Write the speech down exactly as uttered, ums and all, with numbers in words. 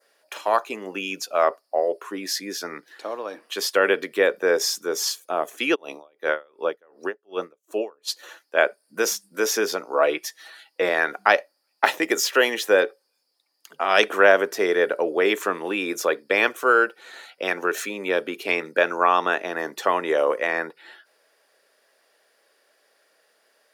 talking leads up all preseason. Totally. Just started to get this this uh, feeling like a like a ripple in the force that this this isn't right. And I I think it's strange that I gravitated away from Leeds. Like Bamford and Rafinha became Benrahma and Antonio, and